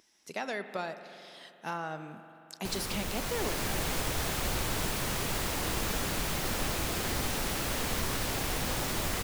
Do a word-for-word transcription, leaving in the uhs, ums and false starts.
together, but um, I just can't get there with her.